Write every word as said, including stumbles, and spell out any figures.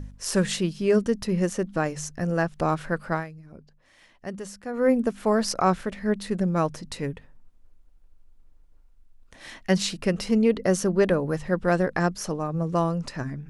So she yielded to his advice and left off her crying out, and discovering the force offered her to the multitude. And she continued as a widow with her brother Absalom a long time.